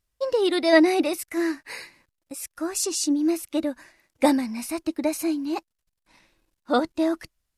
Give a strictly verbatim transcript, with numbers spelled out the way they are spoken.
んでいるではないですか。少し染みますけど、我慢なさってくださいね。放っておく